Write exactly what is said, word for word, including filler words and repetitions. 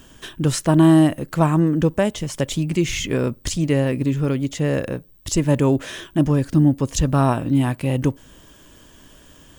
dostane k vám do péče. Stačí, když přijde, když ho rodiče přivedou, nebo je k tomu potřeba nějaké do